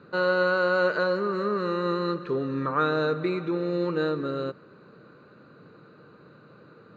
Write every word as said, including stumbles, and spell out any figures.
أنتم عابدون ما